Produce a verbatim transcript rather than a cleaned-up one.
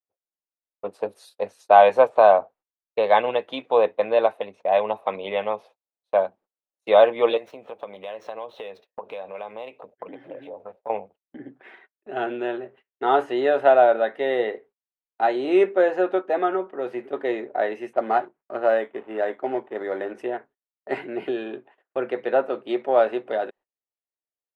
Entonces, es a veces hasta que gane un equipo depende de la felicidad de una familia, ¿no? O sea, si va a haber violencia intrafamiliar esa noche es porque ganó el América, porque perdió, es como Ándale. No, sí, o sea, la verdad que ahí puede ser otro tema, ¿no? Pero siento que ahí sí está mal. O sea, de que si hay como que violencia en el porque pierda tu equipo, así, pues